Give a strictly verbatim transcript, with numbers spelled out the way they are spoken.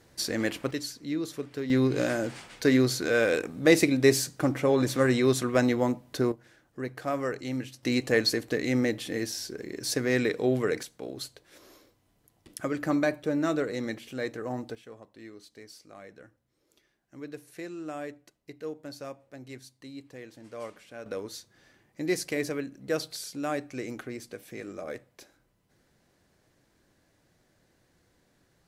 image, but it's useful to use uh, to use uh, basically this control is very useful when you want to recover image details if the image is severely overexposed. I will come back to another image later on to show how to use this slider. And with the fill light, it opens up and gives details in dark shadows. In this case, I will just slightly increase the fill light.